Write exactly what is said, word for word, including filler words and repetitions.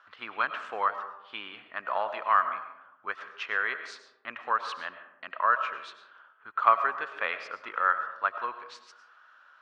And he went forth, he and all the army, with chariots and horsemen and archers, who covered the face of the earth like locusts.